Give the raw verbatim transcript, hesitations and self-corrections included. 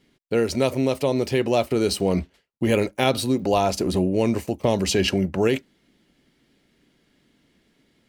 There is nothing left on the table after this one. We had an absolute blast. It was a wonderful conversation. We break